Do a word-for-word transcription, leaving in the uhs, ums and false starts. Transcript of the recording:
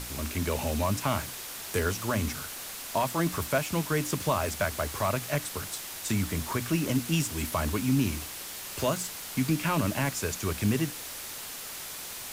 one can go home on time. There's Grainger, offering professional-grade supplies backed by product experts so you can quickly and easily find what you need. Plus, you can count on access to a committed